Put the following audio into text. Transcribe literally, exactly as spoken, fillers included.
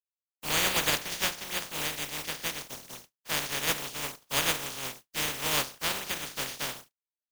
ما یه مدتی رفتیم یه خونه دیدیم که خیلی خوب بود، پنجره بزرگ، حال بزرگ، دلواز، همونی که دوست داشتم.